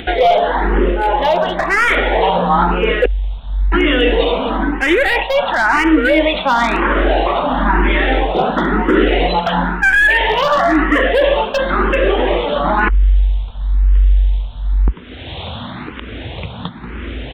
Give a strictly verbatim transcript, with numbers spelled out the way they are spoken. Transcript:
Nobody can. Are you actually trying? I'm really trying.